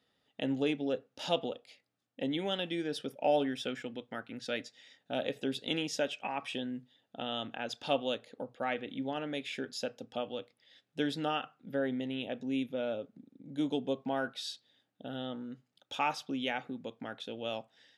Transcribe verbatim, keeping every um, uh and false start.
and label it public. And you want to do this with all your social bookmarking sites. Uh, if there's any such option um, as public or private, you want to make sure it's set to public. There's not very many. I believe uh, Google Bookmarks, um, possibly Yahoo Bookmarks as well.